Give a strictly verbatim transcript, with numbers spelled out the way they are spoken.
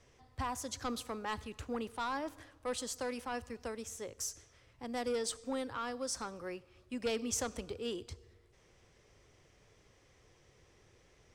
Passage comes from Matthew twenty-five, verses thirty-five through thirty-six. And that is, when I was hungry, you gave me something to eat.